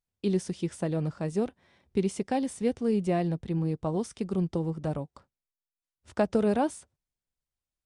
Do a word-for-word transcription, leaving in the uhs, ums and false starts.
или сухих соленых озер пересекали светлые идеально прямые полоски грунтовых дорог. В который раз